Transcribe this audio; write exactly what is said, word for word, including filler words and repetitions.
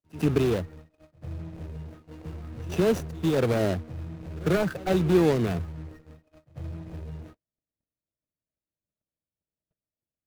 октябре. Часть первая. Крах Альбиона.